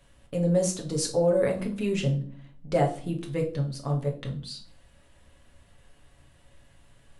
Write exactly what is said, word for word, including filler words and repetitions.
In the midst of disorder and confusion, death heaped victims on victims.